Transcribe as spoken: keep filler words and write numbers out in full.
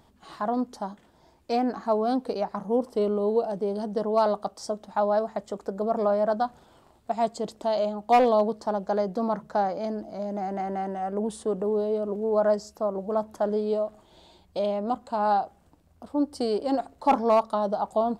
xarunta in haweenka iyo caruurta loogu adeego hadda waa la qabto sababta waxa waaye waxa joogta gabar looyarada waxa jirta in qol loogu talagalay dumarka in lagu soo dhaweeyo lagu wareysto lagu la taliyo ee marka runtii in kor loo qaado aqoonta